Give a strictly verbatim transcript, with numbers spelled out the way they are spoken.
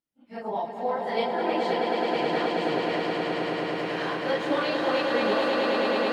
Pickleball sports and information. The twenty twenty-three